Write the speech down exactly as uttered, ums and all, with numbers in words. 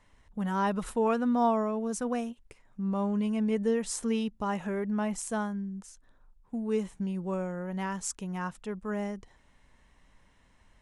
When I before the morrow was awake, moaning amid their sleep, I heard my sons, who with me were, and asking after bread.